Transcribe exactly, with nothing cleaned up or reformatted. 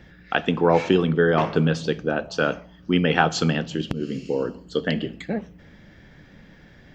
I think we're all feeling very optimistic that uh, we may have some answers moving forward. So thank you. Okay.